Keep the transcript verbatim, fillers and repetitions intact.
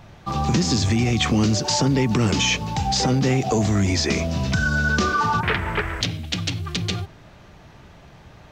This is V H one's Sunday Brunch. Sunday over easy.